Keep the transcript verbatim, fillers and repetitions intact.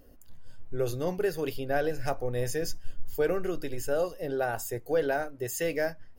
Los nombres originales japoneses fueron reutilizados en la secuela de Sega,